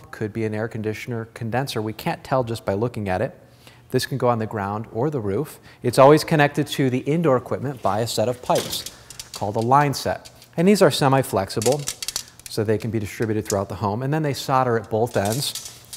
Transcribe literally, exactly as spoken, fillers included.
could be an air conditioner condenser. We can't tell just by looking at it. This can go on the ground or the roof. It's always connected to the indoor equipment by a set of pipes called a line set. And these are semi-flexible, so they can be distributed throughout the home. And then they solder at both ends